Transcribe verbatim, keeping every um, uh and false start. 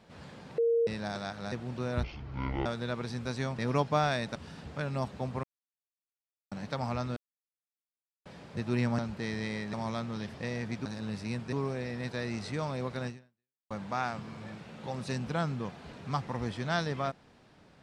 la, la, la, el punto de la, de la presentación de Europa. Está, bueno, nos comprometemos. Bueno, estamos hablando de, de turismo, de, de, estamos hablando de eh, en el siguiente tour, en esta edición, igual que en la edición, pues va concentrando más profesionales, va